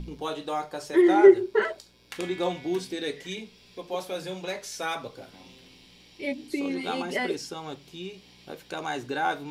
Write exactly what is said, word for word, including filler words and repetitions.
Não pode dar uma cacetada? Deixa eu ligar um booster aqui, que eu posso fazer um Black Sabbath, cara. Só ligar mais pressão aqui, vai ficar mais grave.